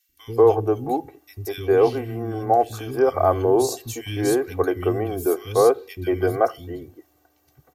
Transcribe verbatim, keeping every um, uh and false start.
Bordebouc était originellement plusieurs hameaux situés sur les communes de Fos et de Martigues.